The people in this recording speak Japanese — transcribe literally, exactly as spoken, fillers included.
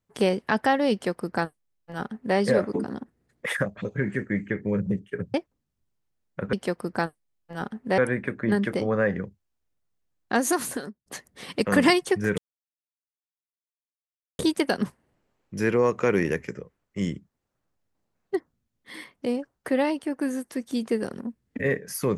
け、明るい曲かな？大いや、ほい丈夫かな？や、明るい曲一曲もないけど。え、いい曲かな？だ、明るい曲一曲なんて。もないよ。あ、そうなの？え、うん。暗い曲ゼロ。聴いてたの？ゼロ明るいだけど、いい。え、暗い曲ずっと聴いてたの？え、そう